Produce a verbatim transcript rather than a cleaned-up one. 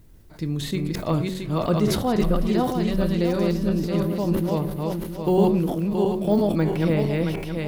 Det er musik, og, og, og det tror jeg, det er de offentlige, når de laver sådan en form for åben rum, man kan have.